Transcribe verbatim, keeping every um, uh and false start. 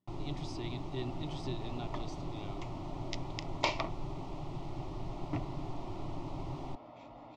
interesting and interested in not just, you know,